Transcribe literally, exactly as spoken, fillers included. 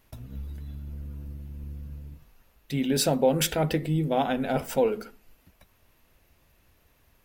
Die Lissabon-Strategie war ein Erfolg.